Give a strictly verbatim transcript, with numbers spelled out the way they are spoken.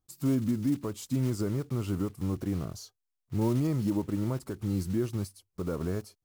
Следствие беды почти незаметно живет внутри нас. Мы умеем его принимать как неизбежность, подавлять